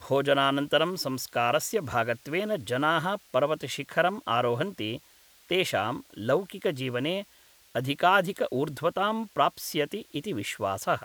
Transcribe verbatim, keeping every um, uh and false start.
भोजनानन्तरं संस्कारस्य भागत्वेन जनाः पर्वतशिखरम् आरोहन्ति, तेषां लौकिकजीवने अधिकाधिक ऊर्ध्वतां प्राप्स्यति इति विश्वासः।